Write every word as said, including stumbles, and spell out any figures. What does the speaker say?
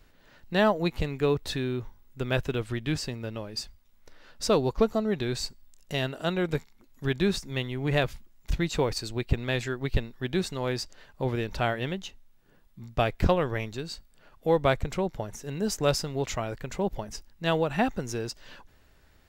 Now we can go to the method of reducing the noise. So we'll click on Reduce, and under the Reduce menu we have three choices. We can measure, we can reduce noise over the entire image, by color ranges, or by control points. In this lesson we'll try the control points. Now what happens is